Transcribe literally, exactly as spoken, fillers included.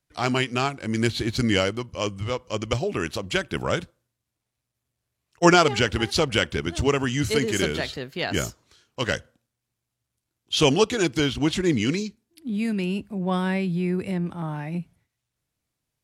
I might not. I mean, it's, it's in the eye of the, of the, of the beholder. It's objective, right? Or not yeah, objective. It's subjective. It's whatever you think it is. It is subjective, yes. Yeah. Okay. So I'm looking at this. What's her name? Yumi? Yumi, Y U M I.